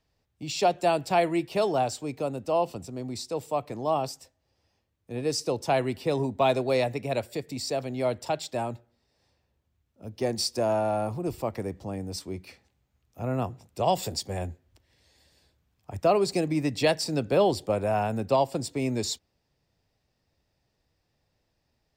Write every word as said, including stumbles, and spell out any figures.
He shut down Tyreek Hill last week on the Dolphins. I mean, we still fucking lost. And it is still Tyreek Hill, who, by the way, I think had a fifty-seven-yard touchdown against, uh, who the fuck are they playing this week? I don't know. Dolphins, man. I thought it was going to be the Jets and the Bills, but uh, and the Dolphins being this